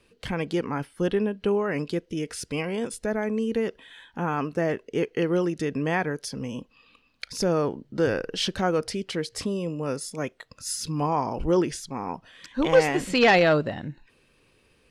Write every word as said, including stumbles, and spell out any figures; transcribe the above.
kind of get my foot in the door and get the experience that I needed, um, that it, it really didn't matter to me. So the Chicago teachers team was like small, really small. Who and was the C I O then?